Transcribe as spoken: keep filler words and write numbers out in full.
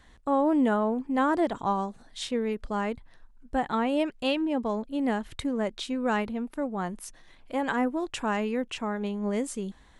"Oh, no, not at all," she replied, "but I am amiable enough to let you ride him for once, and I will try your charming Lizzie."